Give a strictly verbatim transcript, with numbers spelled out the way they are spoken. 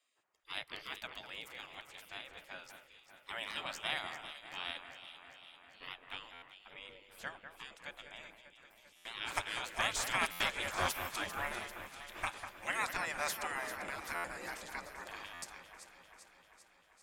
I have to believe you on what you say because, I mean, I was there, but I don't, I mean, sure, sounds good to me. Let's start making this story. We're going to tell you this story, we're going to tell you that you actually got the